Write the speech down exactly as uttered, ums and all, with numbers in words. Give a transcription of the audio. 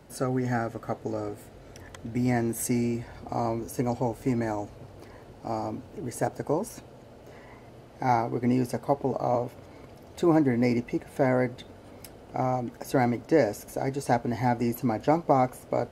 So we have a couple of B N C um, single hole female um, receptacles. Uh, we're going to use a couple of two hundred eighty picofarad um, ceramic discs. I just happen to have these in my junk box, but